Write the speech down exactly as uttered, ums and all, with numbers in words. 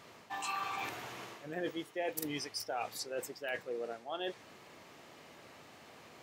And then if he's dead, the music stops. So that's exactly what I wanted.